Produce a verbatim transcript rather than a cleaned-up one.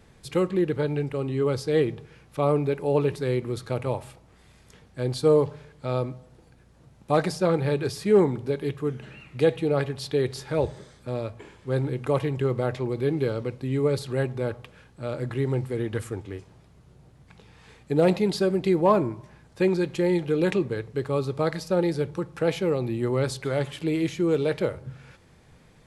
It's totally dependent on U S aid, found that all its aid was cut off. And so um, Pakistan had assumed that it would get United States help uh, when it got into a battle with India, but the U S read that uh, agreement very differently. In nineteen seventy-one, things had changed a little bit because the Pakistanis had put pressure on the U S to actually issue a letter